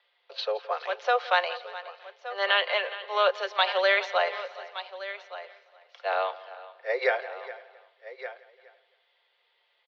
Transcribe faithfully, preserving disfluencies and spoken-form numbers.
What's so funny? What's so funny? And then I, and below it says my hilarious life. My hilarious life. So. Uh, yeah. Yeah. Uh, yeah.